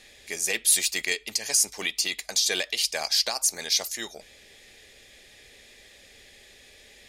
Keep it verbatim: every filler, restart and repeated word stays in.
Selbstsüchtige Interessenpolitik anstelle echter staatsmännischer Führung.